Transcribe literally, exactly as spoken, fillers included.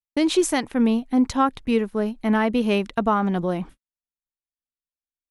Then she sent for me and talked beautifully, and I behaved abominably.